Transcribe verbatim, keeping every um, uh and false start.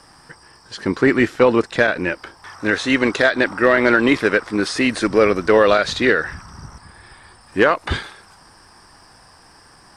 is completely filled with catnip. There's even catnip growing underneath of it from the seeds who blew out of the door last year. Yep.